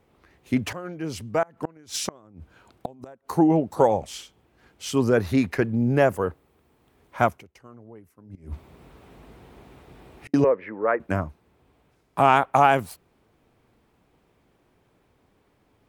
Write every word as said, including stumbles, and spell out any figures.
He turned his back on his son on that cruel cross so that he could never have to turn away from you. He loves you right now. I, I've